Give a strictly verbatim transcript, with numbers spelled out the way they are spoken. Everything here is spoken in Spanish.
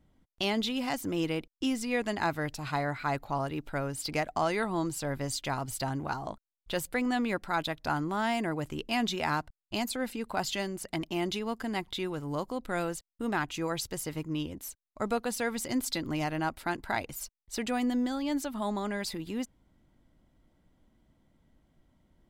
Angie has made it easier than ever to hire high-quality pros to get all your home service jobs done well. Just bring them your project online or with the Angie app, answer a few questions, and Angie will connect you with local pros who match your specific needs. Or book a service instantly at an upfront price. So join the millions of homeowners who use